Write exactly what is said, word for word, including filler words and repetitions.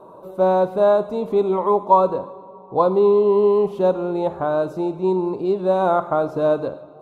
النفاثات في العقد ومن شر حاسد إذا حسد.